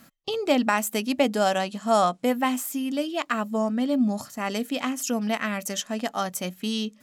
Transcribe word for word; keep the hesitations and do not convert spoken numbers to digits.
این دلبستگی به دارایی‌ها به وسیله عوامل مختلفی از جمله ارزش‌های عاطفی،